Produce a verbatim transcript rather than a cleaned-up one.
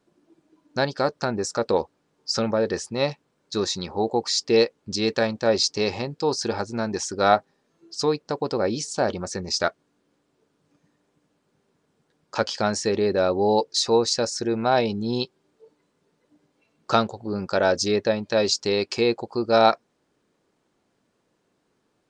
何かあったんですかと、その場でですね、上司に報告して自衛隊に対して返答するはずなんですが、そういったことが一切ありませんでした。火器管制レーダーを照射する前に、韓国軍から自衛隊に対して警告が